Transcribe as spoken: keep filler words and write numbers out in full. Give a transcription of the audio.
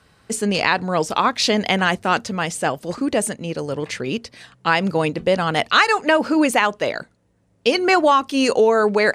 in the Admiral's auction, and I thought to myself, well, who doesn't need a little treat? I'm going to bid on it. I don't know who is out there in Milwaukee or where